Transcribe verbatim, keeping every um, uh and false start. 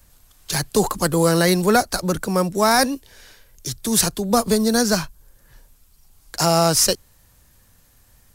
Jatuh kepada orang lain pula, tak berkemampuan, itu satu bab yang jenazah. Uh, set